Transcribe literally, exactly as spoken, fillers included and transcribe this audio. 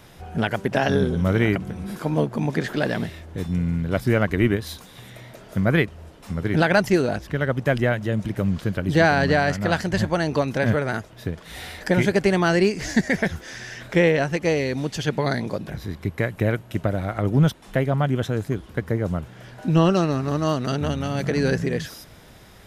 En la capital... En Madrid. La, ¿cómo, ¿Cómo quieres que la llame? En la ciudad en la que vives. En Madrid. En Madrid. La gran ciudad. Es que la capital ya, ya implica un centralismo. Ya, ya, es que la gente eh, se pone en contra, eh, es verdad. Sí. Es que no ¿Qué? sé qué tiene Madrid que hace que muchos se pongan en contra. Sí, que, que, que para algunos caiga mal, ibas a decir, que caiga mal. No, no, no, no, no, no, no, no he querido decir eso.